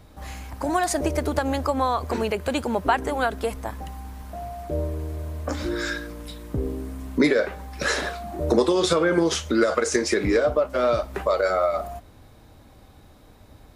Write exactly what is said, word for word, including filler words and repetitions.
¿Cómo lo sentiste tú también como, como director y como parte de una orquesta? Mira, como todos sabemos, la presencialidad para, para